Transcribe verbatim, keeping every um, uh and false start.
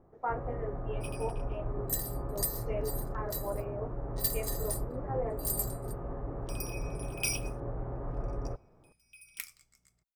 parte del tiempo en los seres arbóreos en procura de alimento.